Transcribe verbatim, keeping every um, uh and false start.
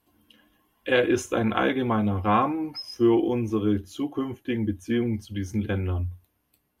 Er ist ein allgemeiner Rahmen für unsere zukünftigen Beziehungen zu diesen Ländern.